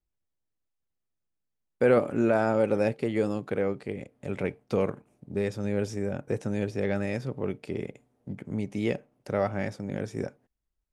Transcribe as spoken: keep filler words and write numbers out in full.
Pero la verdad es que yo no creo que el rector de esa universidad, de esta universidad gane eso, porque yo- mi tía trabaja en esa universidad.